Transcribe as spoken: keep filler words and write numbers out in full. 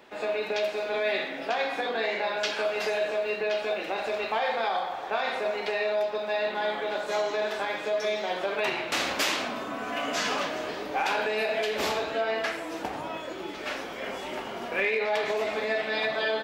seventy, seventy-eight, nine seventy-eight, nine seventy, seventy, seventy, nine seventy-five now, nine seventy, old man, I'm gonna sell them, nine seventy, nine seventy. And they have three more times. Three rifles again, man.